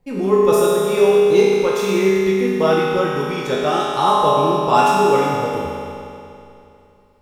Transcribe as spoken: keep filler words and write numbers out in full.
Board પસંદગીઓ એક પછી એક ટિકિટ બારી પર ડૂબી જતાં આ પગલું પાછું વળ્યું હતું.